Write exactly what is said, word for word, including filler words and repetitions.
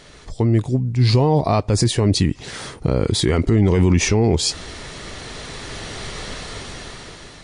Premier groupe du genre à passer sur M T V. Euh, c'est un peu une révolution aussi.